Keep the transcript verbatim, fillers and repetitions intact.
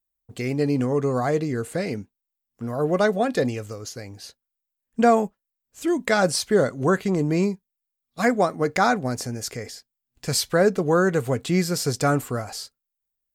gain any notoriety or fame, nor would I want any of those things. No, through God's Spirit working in me, I want what God wants in this case, to spread the word of what Jesus has done for us.